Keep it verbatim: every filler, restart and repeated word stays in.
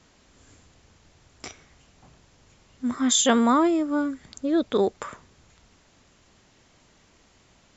маша маева ютуб